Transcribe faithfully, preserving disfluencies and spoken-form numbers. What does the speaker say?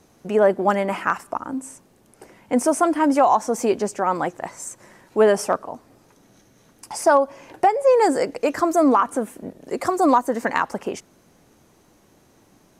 be like one and a half bonds. And so sometimes you'll also see it just drawn like this with a circle. So benzene is, it, it comes in lots of, it comes in lots of different applications.